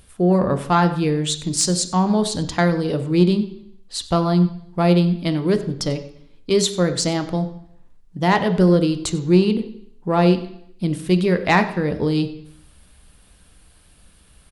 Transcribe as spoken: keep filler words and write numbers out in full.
four or five years consists almost entirely of reading, spelling, writing, and arithmetic is, for example, that ability to read, write, and figure accurately